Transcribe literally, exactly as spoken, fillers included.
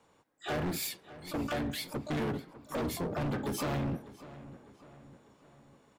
Harris sometimes appeared also on the design.